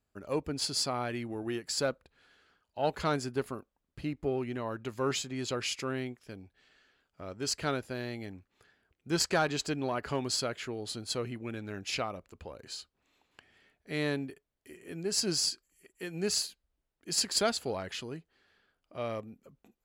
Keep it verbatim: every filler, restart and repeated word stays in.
an open society where we accept all kinds of different people. You know, our diversity is our strength, and uh, this kind of thing. And this guy just didn't like homosexuals, and so he went in there and shot up the place. And and this is and this is successful, actually. Um,